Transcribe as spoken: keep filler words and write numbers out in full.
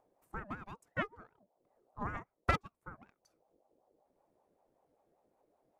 format it online or budget format.